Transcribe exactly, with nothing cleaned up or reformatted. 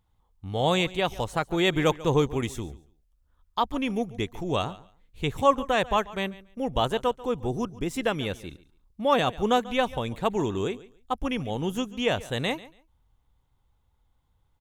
মই এতিয়া সঁচাকৈয়ে বিৰক্ত হৈ পৰিছোঁ। আপুনি মোক দেখুওৱা শেষৰ দুটা এপাৰ্টমেণ্ট মোৰ বাজেটতকৈ বহুত বেছি দামী আছিল। মই আপোনাক দিয়া সংখ্যাবোৰলৈ আপুনি মনোযোগ দি আছেনে?